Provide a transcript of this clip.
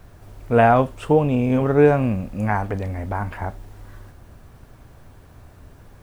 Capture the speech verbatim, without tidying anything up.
แล้วช่วงนี้เรื่องงานเป็นยังไงบ้างครับ